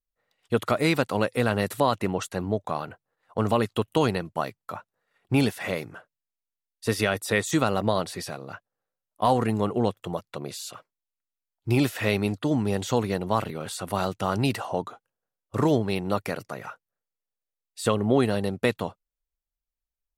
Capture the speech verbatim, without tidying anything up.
jotka eivät ole eläneet vaatimusten mukaan, on valittu toinen paikka, Nilfheim. Se sijaitsee syvällä maan sisällä, auringon ulottumattomissa. Nilfheimin tummien soljen varjoissa vaeltaa Nidhogg, ruumiin nakertaja. Se on muinainen peto,